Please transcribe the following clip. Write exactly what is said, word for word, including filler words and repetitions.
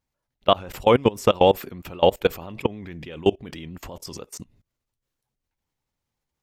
Daher freuen wir uns darauf, im Verlauf der Verhandlungen den Dialog mit Ihnen fortzusetzen.